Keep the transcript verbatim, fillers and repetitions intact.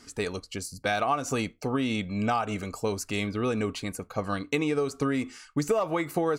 State looks just as bad. Honestly, three not even close games. Really no chance of covering any of those three. We still have Wake Forest